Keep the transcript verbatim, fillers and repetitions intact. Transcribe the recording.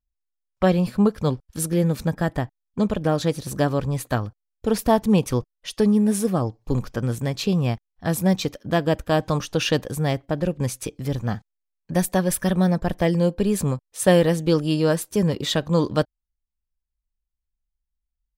Парень хмыкнул, взглянув на кота, но продолжать разговор не стал. Просто отметил, что не называл пункта назначения, а значит, догадка о том, что Шет знает подробности, верна. Достав из кармана портальную призму, Сай разбил ее о стену и шагнул в